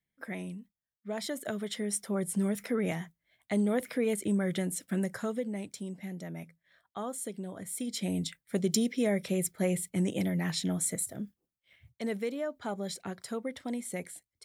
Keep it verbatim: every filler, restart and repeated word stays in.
Ukraine, Russia's overtures towards North Korea, and North Korea's emergence from the COVID nineteen pandemic all signal a sea change for the D P R K's place in the international system. In a video published October twenty-sixth,